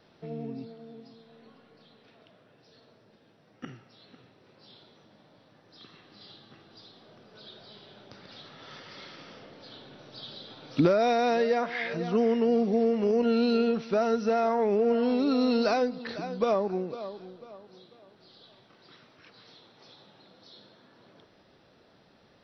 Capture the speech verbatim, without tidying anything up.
لا يحزنهم الفزع الأكبر